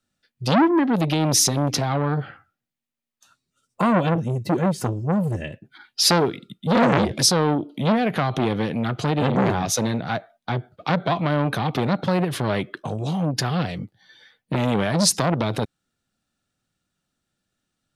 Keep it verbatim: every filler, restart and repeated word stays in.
Do you remember the game Sim Tower? Oh, I, dude, I used to love that. So yeah, so you had a copy of it, and I played it at your house, and then I, I, I bought my own copy, and I played it for like a long time. And anyway, I just thought about that.